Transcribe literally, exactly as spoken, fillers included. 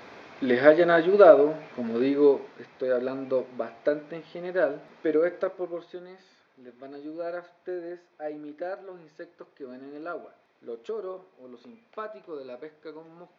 les hayan ayudado. Como digo, estoy hablando bastante en general, pero estas proporciones les van a ayudar a ustedes a imitar los insectos que ven en el agua. Lo choro o lo simpático de la pesca con mosca